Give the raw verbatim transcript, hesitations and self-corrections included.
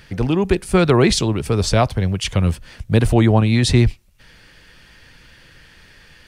A little bit further east, a little bit further south, depending on which kind of metaphor you want to use here.